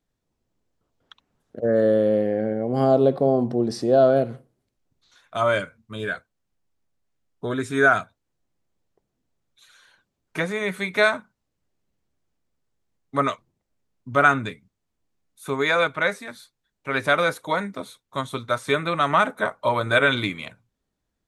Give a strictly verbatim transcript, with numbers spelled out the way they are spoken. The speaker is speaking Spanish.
Eh, vamos a darle con publicidad, a ver. A ver, mira, publicidad. ¿Qué significa? Bueno, branding. Subida de precios, realizar descuentos, consultación de una marca o vender en línea.